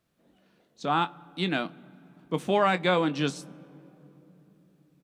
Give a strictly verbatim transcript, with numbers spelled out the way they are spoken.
So I, you know, before I go and just